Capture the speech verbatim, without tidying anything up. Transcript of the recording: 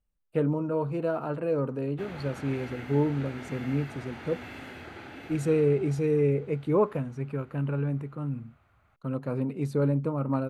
que el mundo gira alrededor de ellos, o sea, si es el jungla, si es el mid, si es el top, y se, y se equivocan, se equivocan realmente con, con lo que hacen y suelen tomar malas